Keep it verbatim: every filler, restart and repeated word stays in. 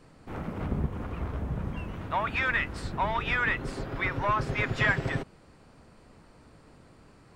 All units, all units, we have lost the objective.